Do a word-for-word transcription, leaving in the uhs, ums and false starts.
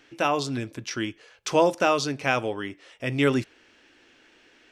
thousand infantry, twelve thousand cavalry, and nearly